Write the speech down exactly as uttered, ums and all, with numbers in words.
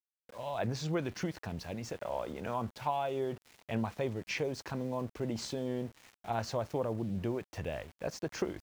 oh, and this is where the truth comes out. And he said, oh, you know, I'm tired and my favorite show's coming on pretty soon, uh, so I thought I wouldn't do it today. That's the truth.